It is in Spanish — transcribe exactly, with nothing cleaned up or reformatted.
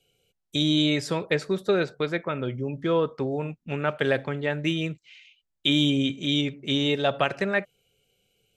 Y son, es justo después de cuando Yumpio tuvo un- una pelea con Yandín y, y, y la parte en la